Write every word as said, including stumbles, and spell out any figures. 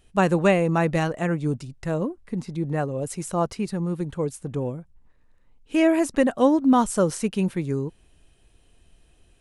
By the way, my bel erudito, continued Nello as he saw Tito moving towards the door, here has been old Maso seeking for you.